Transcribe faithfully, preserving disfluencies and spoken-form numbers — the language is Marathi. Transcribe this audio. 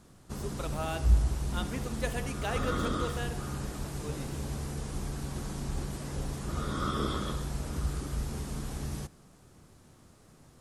सुप्रभात, आम्ही तुमच्यासाठी काय करू शकतो सर? पोलीस.